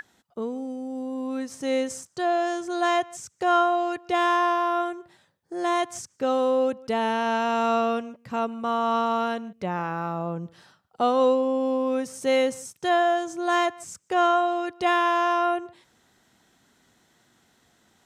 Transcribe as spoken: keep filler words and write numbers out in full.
Oh, sisters, let's go down, let's go down, come on down. Oh, sisters, let's go down.